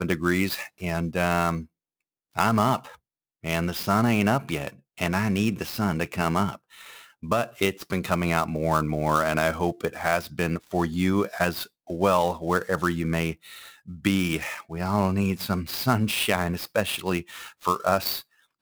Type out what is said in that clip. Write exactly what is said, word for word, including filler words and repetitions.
degrees, and um, I'm up, and the sun ain't up yet, and I need the sun to come up. But it's been coming out more and more, and I hope it has been for you as well, wherever you may be. We all need some sunshine, especially for us